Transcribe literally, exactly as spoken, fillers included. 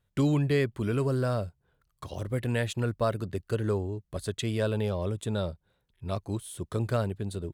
చుట్టూ ఉండే పులుల వల్ల కార్బెట్ నేషనల్ పార్క్ దగ్గరలో బస చెయ్యాలనే ఆలోచన నాకు సుఖంగా అనిపించదు.